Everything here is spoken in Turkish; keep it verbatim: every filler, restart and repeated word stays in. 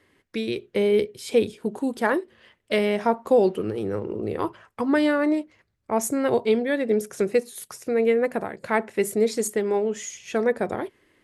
bir e, şey hukuken e, hakkı olduğuna inanılıyor. Ama yani aslında o embriyo dediğimiz kısım, fetüs kısmına gelene kadar, kalp ve sinir sistemi oluşana kadar